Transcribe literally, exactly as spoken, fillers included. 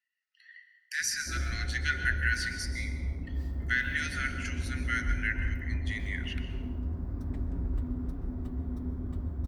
This is a logical addressing scheme. Values are chosen by the network engineer.